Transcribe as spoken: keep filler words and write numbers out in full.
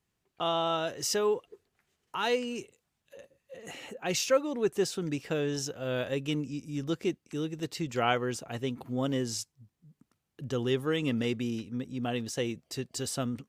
Uh, so I I struggled with this one because uh, again, you, you look at you look at the two drivers. I think one is delivering, and maybe you might even say to to some